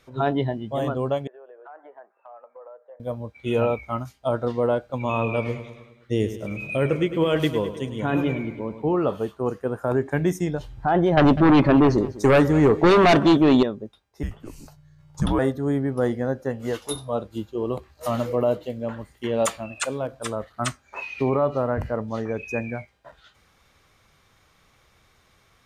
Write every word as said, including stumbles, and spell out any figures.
ਹਾਂਜੀ ਹਾਂਜੀ ਭਾਈ ਦੋ ਡੰਗ ਝੋਲੇ ਵਿੱਚ। ਹਾਂਜੀ ਹਾਂਜੀ ਥਣ ਬੜਾ ਚੰਗਾ ਮੁੱਠੀ ਵਾਲਾ ਥਣ, ਆਰਡਰ ਬੜਾ ਕਮਾਲ ਦਾ ਬਈ ਦੇ ਸਾਨੂੰ ਆਰਡਰ ਦੀ ਕੁਆਲਿਟੀ ਬਹੁਤ ਚੰਗੀ। ਹਾਂਜੀ ਹਾਂਜੀ ਬਹੁਤ ਖੋਲ ਲਾ ਬਈ ਤੋੜ ਕੇ ਦਿਖਾ ਦੇ। ਠੰਡੀ ਸੀਲ। ਹਾਂਜੀ ਹਾਂਜੀ ਪੂਰੀ ਠੰਡੀ ਸੀ। ਚਵਾਈ ਚੂਈ ਹੋ ਕੋਈ ਮਰਜ਼ੀ ਚੋਈ ਆ ਠੀਕ। ਚਵਾਈ ਚੂਈ ਵੀ ਬਾਈ ਕਹਿੰਦਾ ਚੰਗੀ ਆ ਕੋਈ ਮਰਜ਼ੀ ਚੋਲੋ। ਥਣ ਬੜਾ ਚੰਗਾ ਮੁੱਠੀ ਵਾਲਾ ਥਣ, ਕੱਲਾ ਕੱਲਾ ਥਣ, ਤੋਰਾ ਤਾਰਾ ਕਰਮ ਵਾਲੀ ਦਾ ਚੰਗਾ।